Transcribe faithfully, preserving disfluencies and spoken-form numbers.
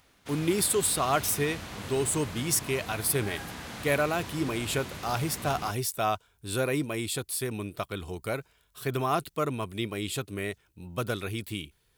انیس سو ساٹھ سے دو سو بیس کے عرصے میں کیرالہ کی معیشت آہستہ آہستہ زرعی معیشت سے منتقل ہو کر خدمات پر مبنی معیشت میں بدل رہی تھی۔